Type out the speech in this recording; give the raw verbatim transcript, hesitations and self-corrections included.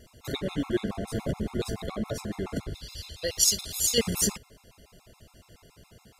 C'est